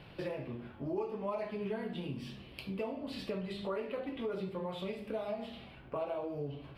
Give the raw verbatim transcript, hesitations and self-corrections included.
Por exemplo, o outro mora aqui nos Jardins. Então o sistema Discord captura as informações e traz para o